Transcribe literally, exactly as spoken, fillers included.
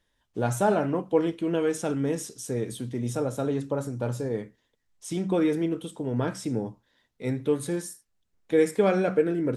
La sala, ¿no? Ponle que una vez al mes se, se utiliza la sala y es para sentarse cinco o diez minutos como máximo. Entonces, ¿crees que vale la pena la inversión?